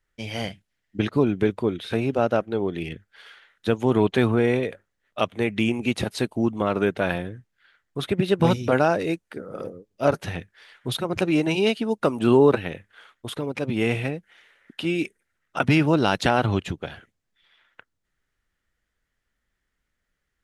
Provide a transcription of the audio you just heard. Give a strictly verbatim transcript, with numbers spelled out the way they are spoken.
है। बिल्कुल बिल्कुल सही बात आपने बोली है। जब वो रोते हुए अपने डीन की छत से कूद मार देता है, उसके पीछे बहुत वही। बड़ा एक अ, अर्थ है। उसका मतलब ये नहीं है कि वो कमजोर है। उसका मतलब ये है कि अभी वो लाचार हो चुका है।